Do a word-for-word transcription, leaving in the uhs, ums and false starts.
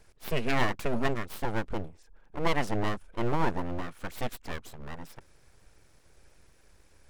See, here are two hundred silver pennies, and that is enough and more than enough for six tubs of medicine.